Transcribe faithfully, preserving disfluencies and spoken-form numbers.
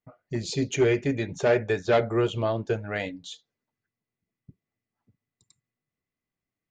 is situated inside the Zagros mountain range.